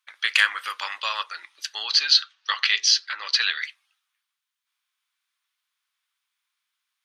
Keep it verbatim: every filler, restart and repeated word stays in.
and began with a bombardment with mortars, rockets and artillery.